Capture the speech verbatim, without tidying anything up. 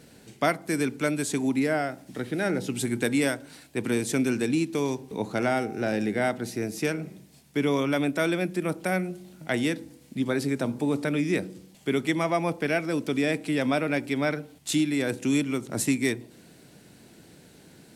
Parte del plan de seguridad regional, la Subsecretaría de Prevención del Delito, ojalá la delegada presidencial, pero lamentablemente no están ayer y parece que tampoco están hoy día. Pero ¿qué más vamos a esperar de autoridades que llamaron a quemar Chile y a destruirlo? Así que